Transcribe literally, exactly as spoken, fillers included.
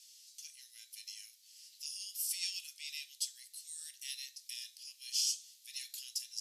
put your web video. The whole field of being able to record, edit, and publish video content is